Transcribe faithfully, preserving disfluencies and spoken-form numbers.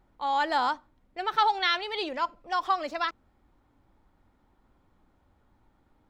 อ๋อเหรอแล้วมาเข้าห้องน้ำนี่ไม่ได้อยู่นอกนอกห้องเลยใช่ปะ